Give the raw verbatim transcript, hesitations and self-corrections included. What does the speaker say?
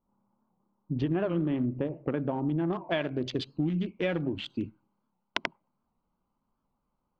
Generalmente predominano erbe, cespugli e arbusti.